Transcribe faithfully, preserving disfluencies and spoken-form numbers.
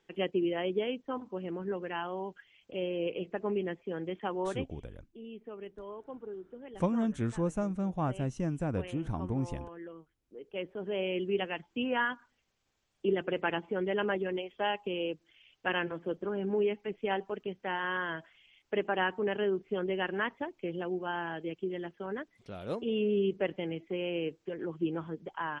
la creatividad de Jason, pues hemos logrado eh, esta combinación de sabores y sobre todo con productos de la 冯人直说三分话在现在的职场中显得 quesos de Elvira García y la preparación de la mayonesa que para nosotros es muy especial porque está preparada con una reducción de garnacha, que es la uva de aquí de la zona, claro. y pertenece los vinos a,